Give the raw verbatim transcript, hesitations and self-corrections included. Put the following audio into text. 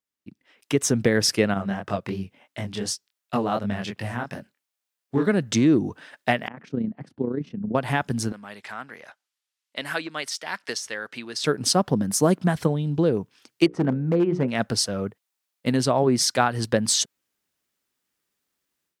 get some bear skin on that puppy and just allow the magic to happen. We're going to do an actually an exploration what happens in the mitochondria and how you might stack this therapy with certain supplements like methylene blue. It's an amazing episode. And as always, Scott has been so